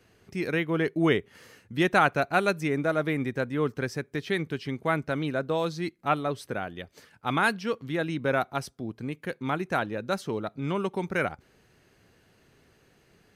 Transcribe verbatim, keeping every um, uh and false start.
regole U E. Vietata all'azienda la vendita di oltre settecentocinquantamila dosi all'Australia. A maggio via libera a Sputnik, ma l'Italia da sola non lo comprerà.